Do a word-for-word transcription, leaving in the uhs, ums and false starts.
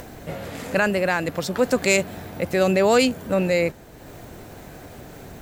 Grande, grande. Por supuesto que este, donde voy, donde